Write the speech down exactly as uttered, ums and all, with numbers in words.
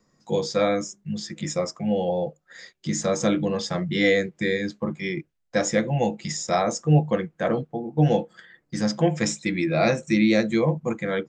cosas, no sé, quizás como, quizás algunos ambientes, porque te hacía como quizás como conectar un poco como, quizás con festividades, diría yo, porque en